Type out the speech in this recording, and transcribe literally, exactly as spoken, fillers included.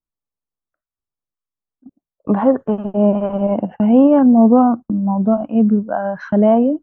بحس إيه، فهي الموضوع موضوع ايه بيبقى خلايا